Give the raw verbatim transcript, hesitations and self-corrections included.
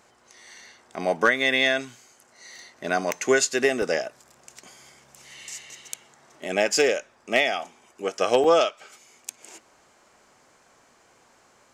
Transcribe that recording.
I'm going to bring it in and I'm going to twist it into that. And that's it. Now, with the hoe up,